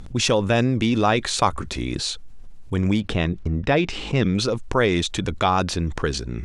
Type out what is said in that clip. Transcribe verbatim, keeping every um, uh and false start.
We shall then be like Socrates, when we can indite hymns of praise to the gods in prison.